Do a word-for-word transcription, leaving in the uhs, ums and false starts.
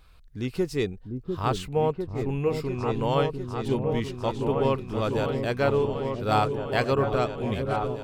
লিখেছেন হাসমত শূন্য শূন্য নয় চব্বিশ অক্টোবর দুই হাজার এগারো রাত এগারোটা উনিশ